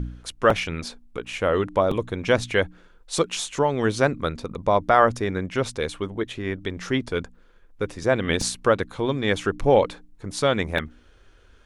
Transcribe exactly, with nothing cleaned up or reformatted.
expressions, but showed, by look and gesture, such strong resentment at the barbarity and injustice with which he had been treated, that his enemies spread a calumnious report concerning him.